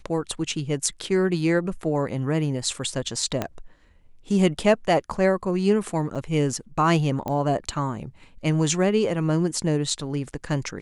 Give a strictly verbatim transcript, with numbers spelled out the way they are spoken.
passports which he had secured a year before in readiness for such a step. He had kept that clerical uniform of his by him all that time, and was ready at a moment's notice to leave the country.